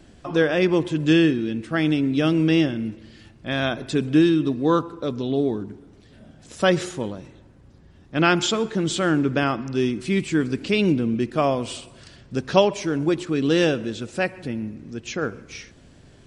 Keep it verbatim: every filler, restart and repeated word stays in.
They're able to do in training young men uh, to do the work of the Lord faithfully. And I'm so concerned about the future of the kingdom because the culture in which we live is affecting the church.